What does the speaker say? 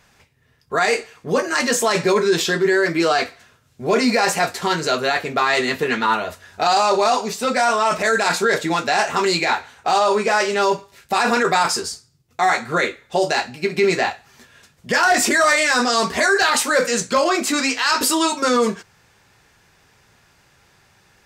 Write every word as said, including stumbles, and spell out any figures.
right? Wouldn't I just like go to the distributor and be like, what do you guys have tons of that I can buy an infinite amount of? Uh, well, we've still got a lot of Paradox Rift. You want that? How many you got? Uh, we got, you know, five hundred boxes. All right, great. Hold that. Give, give me that. Guys, here I am. Um, Paradox Rift is going to the absolute moon.